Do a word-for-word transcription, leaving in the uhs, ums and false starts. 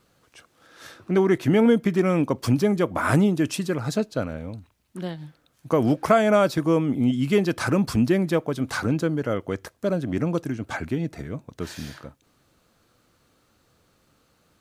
그렇죠. 근데 우리 김영민 피디는 그러니까 분쟁 지역 많이 이제 취재를 하셨잖아요. 네. 그러니까 우크라이나 지금 이게 이제 다른 분쟁 지역과 좀 다른 점이랄까요? 특별한 점 이런 것들이 좀 발견이 돼요? 어떻습니까?